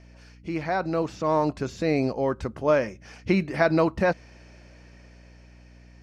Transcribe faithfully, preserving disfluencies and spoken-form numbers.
He had no song to sing or to play. He had no test.